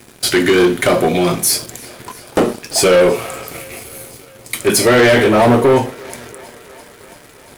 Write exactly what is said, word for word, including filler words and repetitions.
just a good couple months. So it's very economical.